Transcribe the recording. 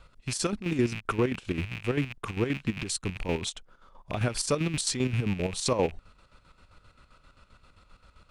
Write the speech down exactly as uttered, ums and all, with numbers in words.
He certainly is greatly, very greatly discomposed. I have seldom seen him more so.